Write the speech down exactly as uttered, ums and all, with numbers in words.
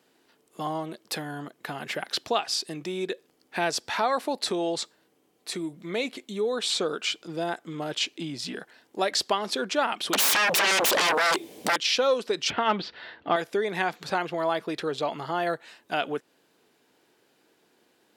long-term contracts. Plus, Indeed has powerful tools to make your search that much easier, like sponsored jobs, which, which shows that jobs are three and a half times more likely to result in a hire uh, with